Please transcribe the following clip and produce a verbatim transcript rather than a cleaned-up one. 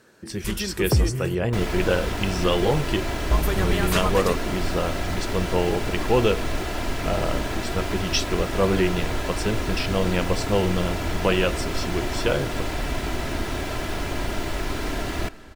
Специфическое состояние, когда из-за ломки, ну, или наоборот, из-за беспонтового прихода, а, то есть наркотического отравления, пациент начинал необоснованно бояться всего и вся. Это